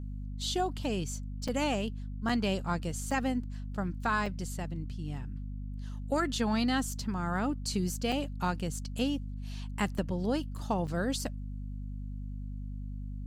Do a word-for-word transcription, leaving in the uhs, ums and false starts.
Showcase today, Monday, August seventh, from five to seven p.m. Or join us tomorrow, Tuesday, August eighth, at the Beloit Culver's